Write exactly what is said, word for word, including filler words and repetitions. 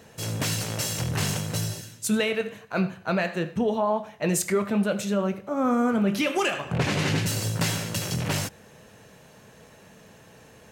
So later, I'm I'm at the pool hall, and this girl comes up, and she's all like, oh, and I'm like, yeah, whatever.